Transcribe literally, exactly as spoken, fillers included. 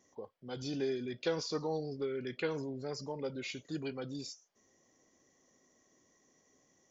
quoi. Il m'a dit les, les quinze secondes, de- les quinze ou vingt secondes là, de chute libre, il m'a dit